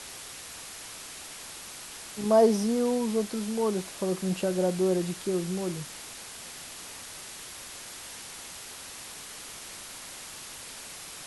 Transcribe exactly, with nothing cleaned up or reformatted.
Mas e os outros molhos? Tu falou que não te agradou, era de que os molhos?